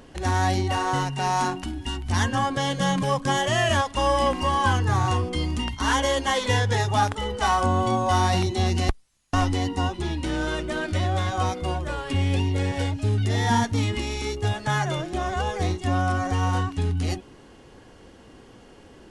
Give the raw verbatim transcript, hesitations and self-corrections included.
Nairaka kanomene mukarera komona are nairebe wakuka o ainege ageto minyodo newe wakoro eire e adivito naro